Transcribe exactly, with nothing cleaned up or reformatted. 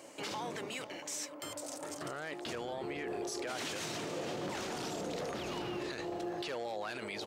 all the mutants. Alright, kill all mutants. Gotcha. Kill all enemies.